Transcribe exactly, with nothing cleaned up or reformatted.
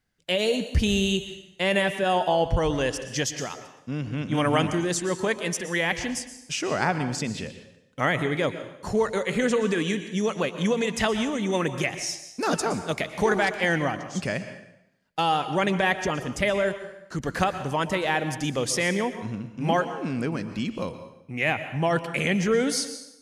A P N F L All-Pro list just dropped. Mm-hmm, you want to run through this real quick? Instant reactions? Sure. I haven't even seen it yet. All right, here we go. Quar- here's what we'll do. You you want wait? You want me to tell you, or you want me to guess? No, tell me. Okay. Quarterback Aaron Rodgers. Okay. Uh, running back Jonathan Taylor, Cooper Kupp, Devontae Adams, Deebo Samuel. Mm-hmm. Mark. Mm, they went Deebo. Yeah. Mark Andrews.